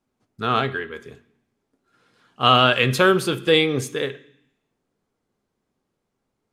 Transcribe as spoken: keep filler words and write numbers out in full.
No, I agree with you. Uh, in terms of things that